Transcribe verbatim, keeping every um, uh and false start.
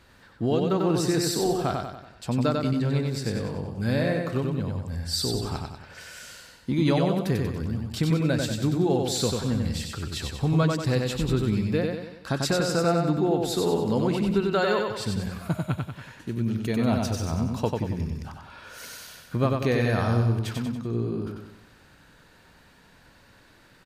원더걸스의 So Hot. 정답 인정해주세요. 네, 그럼요. 네, So Hot. 이거 영어도 되거든요. 김은나 씨, 누구 없어? 한영애 씨, 그렇죠. 홈마치 대청소 중인데 같이 할 사람 누구 없어? 너무 힘들다요? 하셨네요. 이분들께는 아차상 커피 드립니다. 그 밖에, 아유, 참, 그,